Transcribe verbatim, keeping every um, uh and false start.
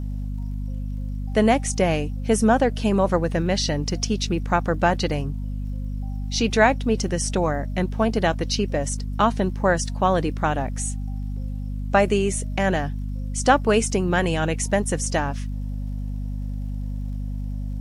The next day, his mother came over with a mission to teach me proper budgeting. She dragged me to the store and pointed out the cheapest, often poorest quality products. Buy these, Anna. Stop wasting money on expensive stuff.